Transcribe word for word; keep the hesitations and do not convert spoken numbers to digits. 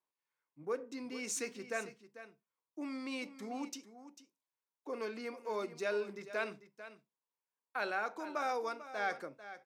mboddi ndi seki tan ummi tuuti kono lim'o jaldi tan ala ko mbawanɗa kam